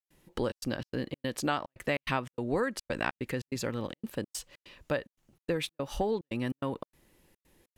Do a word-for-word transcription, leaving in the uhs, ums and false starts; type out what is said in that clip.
hopelessness. And it's not like they have the words for that because these are little infants, but there's no holding and no